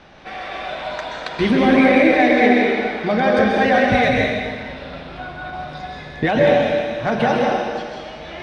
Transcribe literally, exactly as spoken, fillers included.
TV वाले नहीं जाएंगे मगर जनता जानती है। याद है? हाँ क्या